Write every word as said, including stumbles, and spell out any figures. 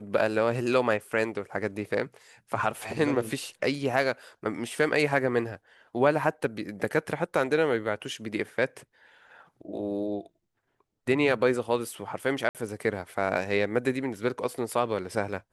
بقى اللي هو هلو ماي فريند والحاجات دي، فاهم؟ فحرفيا ما جامد. فيش اي حاجه، ما- مش فاهم اي حاجه منها. ولا حتى بي- الدكاتره حتى عندنا ما بيبعتوش بي دي افات، والدنيا بايظه خالص، وحرفيا مش عارف اذاكرها. فهي الماده دي بالنسبه لك اصلا صعبه ولا سهله؟